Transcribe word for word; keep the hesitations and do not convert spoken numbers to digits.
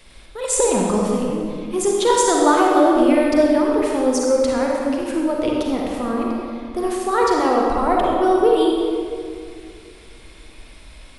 I say, Uncle Phaeton, is it just to lie low here until yonder fellows grow tired of looking for what they can't find, then a flight an hour apart, or will we?